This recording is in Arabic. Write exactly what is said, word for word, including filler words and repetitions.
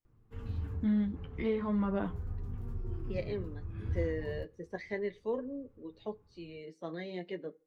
امم ايه هما بقى؟ يا اما ت- تسخني الفرن وتحطي صينيه كده،